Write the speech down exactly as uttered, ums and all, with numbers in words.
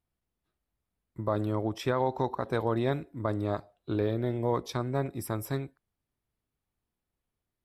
Baino gutxiagoko kategorian, baina lehenengo txandan izan zen.